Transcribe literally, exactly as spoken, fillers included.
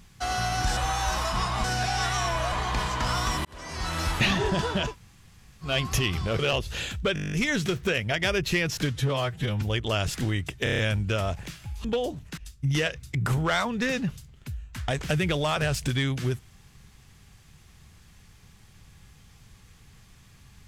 nineteen, what else? But here's the thing. I got a chance to talk to him late last week, and uh, humble yet grounded. I, I think a lot has to do with